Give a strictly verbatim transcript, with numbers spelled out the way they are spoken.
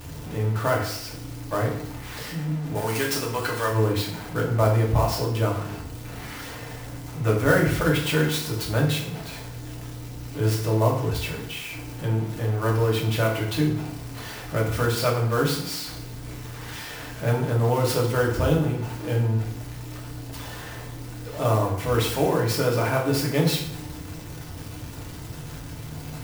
in Christ, right? Mm-hmm. When we get to the book of Revelation, written by the Apostle John, the very first church that's mentioned is the loveless church in, in Revelation chapter two, right? The first seven verses. And, and the Lord says very plainly in um, verse four, he says, I have this against you.